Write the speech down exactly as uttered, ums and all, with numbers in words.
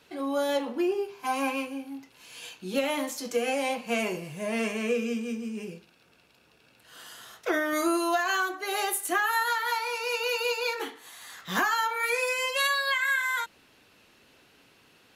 what we had yesterday. Throughout this time,